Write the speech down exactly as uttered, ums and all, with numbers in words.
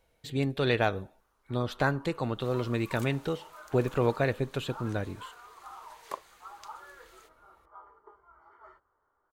Es bien tolerado, no obstante, como todos los medicamentos, puede provocar efectos secundarios.